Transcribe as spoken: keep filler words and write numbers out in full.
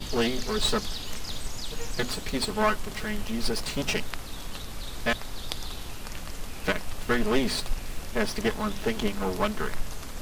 or separate. It's a piece of art portraying Jesus' teaching. And in fact, at the very least, it has to get one thinking or wondering.